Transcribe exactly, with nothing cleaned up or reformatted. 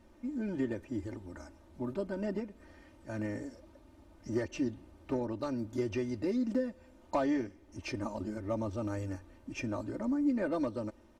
Ündile fihil Kur'an. Burada da nedir? Yani gerçi doğrudan geceyi değil de ayı içine alıyor, Ramazan ayını içine alıyor ama yine Ramazan